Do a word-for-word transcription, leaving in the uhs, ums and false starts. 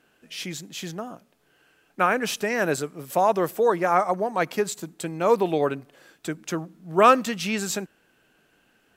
She's, she's not. Now, I understand as a father of four, yeah, I, I want my kids to, to know the Lord and to, to run to Jesus and